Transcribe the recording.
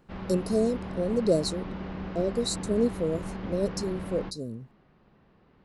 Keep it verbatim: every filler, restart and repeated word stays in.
In Camp on the Desert, August twenty-fourth, nineteen fourteen.